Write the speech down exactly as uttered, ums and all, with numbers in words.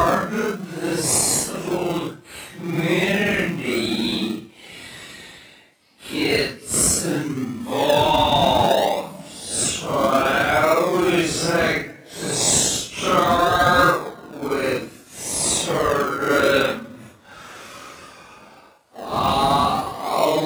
part of the soul community gets involved. So I always like to start with sort of